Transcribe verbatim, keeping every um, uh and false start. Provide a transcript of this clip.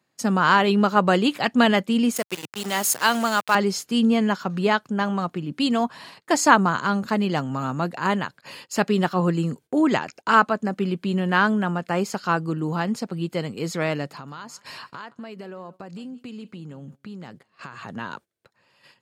sa maaring makabalik at manatili sa Pilipinas ang mga Palestinian na kabiyak ng mga Pilipino kasama ang kanilang mga mag-anak. Sa pinakahuling ulat, apat na Pilipino nang namatay sa kaguluhan sa pagitan ng Israel at Hamas at may dalawa pa ding Pilipinong pinaghahanap.